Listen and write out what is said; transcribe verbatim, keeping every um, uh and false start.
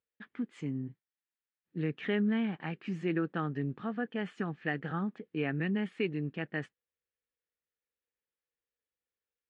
Poutine. Le Kremlin a accusé l'OTAN d'une provocation flagrante et a menacé d'une catastrophe.